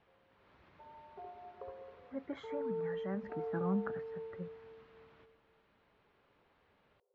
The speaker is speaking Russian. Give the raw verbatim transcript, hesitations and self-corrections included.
запиши меня в женский салон красоты.